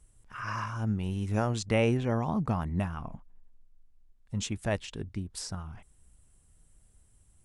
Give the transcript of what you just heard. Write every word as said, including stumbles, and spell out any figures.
Ah, me, those days are all gone now. And she fetched a deep sigh.